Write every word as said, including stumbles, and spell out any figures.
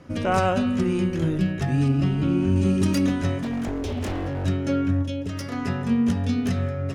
thought we would be.